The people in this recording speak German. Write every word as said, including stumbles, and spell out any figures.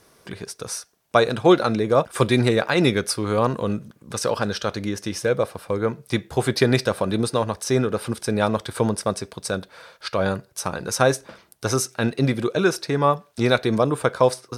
ist das. Bei Buy-and-Hold-Anleger, von denen hier ja einige zuhören und was ja auch eine Strategie ist, die ich selber verfolge, die profitieren nicht davon. Die müssen auch nach zehn oder fünfzehn Jahren noch die fünfundzwanzig Prozent Steuern zahlen. Das heißt, das ist ein individuelles Thema. Je nachdem, wann du verkaufst,